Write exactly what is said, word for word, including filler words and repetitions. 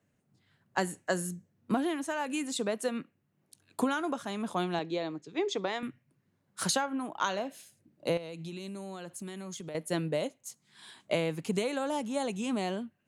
אז, אז מה שאני מנסה להגיד זה שבעצם כולנו בחיים יכולים להגיע למצבים שבהם חשבנו א', גילינו על עצמנו שבעצם ב', וכדי לא להגיע לג',